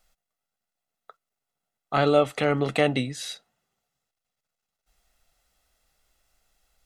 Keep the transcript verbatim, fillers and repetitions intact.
I love caramel candies.